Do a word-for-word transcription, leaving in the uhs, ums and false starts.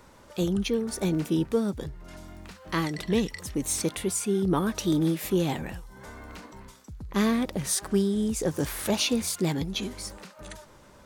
Angel's Envy Bourbon, and mix with citrusy Martini Fiero. Add a squeeze of the freshest lemon juice.